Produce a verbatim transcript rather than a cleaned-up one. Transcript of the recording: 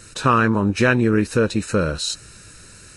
Time on January thirty-first.